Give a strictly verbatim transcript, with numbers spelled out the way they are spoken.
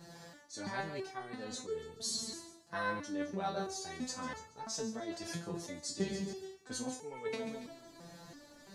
So how do we carry those wounds and live well at the same time? That's a very difficult thing to do, because often when we're